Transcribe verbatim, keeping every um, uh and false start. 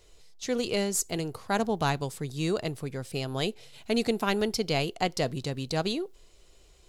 Truly is an incredible Bible for you and for your family, and you can find one today at w w w